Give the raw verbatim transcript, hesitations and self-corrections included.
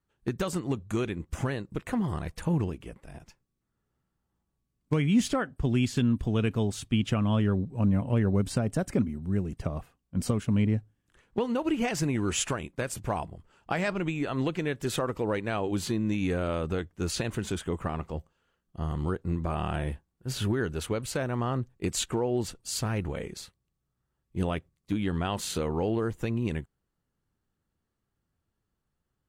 It doesn't look good in print, but come on, I totally get that. Well, if you start policing political speech on all your on your all your websites, that's going to be really tough. And social media. Well, nobody has any restraint. That's the problem. I happen to be. I'm looking at this article right now. It was in the uh, the the San Francisco Chronicle, um, written by. This is weird. This website I'm on, it scrolls sideways. You like do your mouse uh, roller thingy and it.